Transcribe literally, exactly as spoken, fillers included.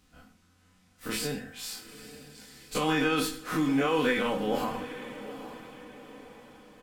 for sinners. It's only those who know they don't belong